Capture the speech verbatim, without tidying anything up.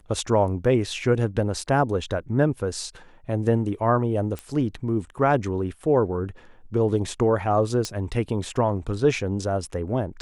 A strong base should have been established at Memphis, and then the army and the fleet moved gradually forward, building storehouses and taking strong positions as they went.